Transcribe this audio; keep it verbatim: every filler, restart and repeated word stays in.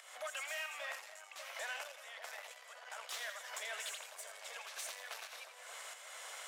Word to mailman, and I know they're gonna hate, but I don't care. I barely can hit him with the snare.